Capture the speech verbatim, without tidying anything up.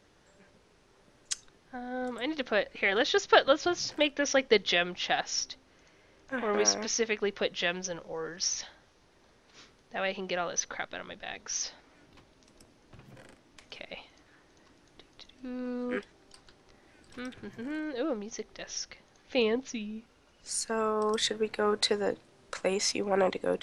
Um, I need to put here. Let's just put. Let's let's make this like the gem chest, uh-huh. where we specifically put gems and ores. That way I can get all this crap out of my bags. Okay. Ooh, a music desk. Fancy. So should we go to the place you wanted to go